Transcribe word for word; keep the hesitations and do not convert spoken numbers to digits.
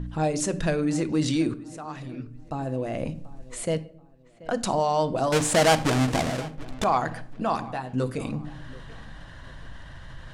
I suppose it was you who saw him, by the way. Said a tall, well-set-up young fellow. Dark, not bad-looking.